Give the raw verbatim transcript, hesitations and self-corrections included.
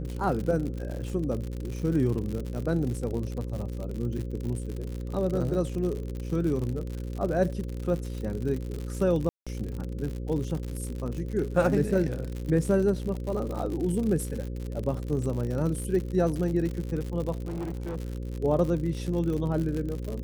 Abi ben e, şunu da şöyle yorumluyorum. Ya ben de mesela konuşma taraftarıyım. Öncelikle bunu söyleyeyim. Ama ben Aha. biraz şunu şöyle yorumluyorum. Abi erkek pratik yani. Direkt kısa yoldan düşünüyor. Hani direkt konuşak bitsin falan. Çünkü mesaj, mesajlaşmak falan abi uzun mesele. Ya baktığın zaman yani hani sürekli yazman gerekiyor. Telefona bakman gerekiyor. O arada bir işin oluyor, onu halledemiyor falan.